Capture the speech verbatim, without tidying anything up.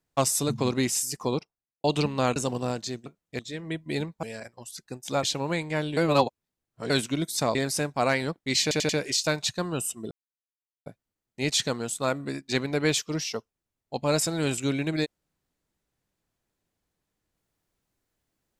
Hı Hastalık hı. olur, bir işsizlik olur. O durumlarda zaman harcayabileceğim bir benim param yani. O sıkıntılar yaşamamı engelliyor. Ve bana öyle özgürlük sağlıyor. Diyelim senin paran yok. Bir işe, işten çıkamıyorsun bile. Niye çıkamıyorsun? Abi cebinde beş kuruş yok. O para senin özgürlüğünü bile